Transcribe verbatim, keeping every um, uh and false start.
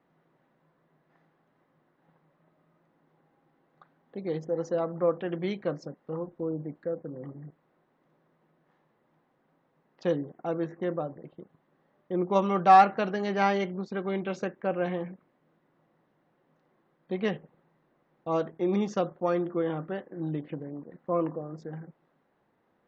ठीक है। इस तरह से आप डॉटेड भी कर सकते हो, कोई दिक्कत नहीं है। चलिए अब इसके बाद देखिए, इनको हम लोग डार्क कर देंगे जहाँ एक दूसरे को इंटरसेक्ट कर रहे हैं, ठीक है। और इन्हीं सब पॉइंट को यहाँ पे लिख देंगे कौन कौन से हैं।